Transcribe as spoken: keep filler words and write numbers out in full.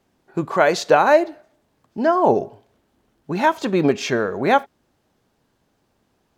who Christ died? No. We have to be mature. We have